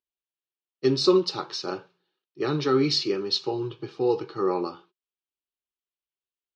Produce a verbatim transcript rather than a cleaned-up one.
In some taxa, the androecium is formed before the corolla.